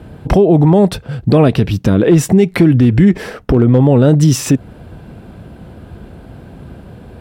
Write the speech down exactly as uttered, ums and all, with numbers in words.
Pro augmente dans la capitale et ce n'est que le début. Pour le moment, l'indice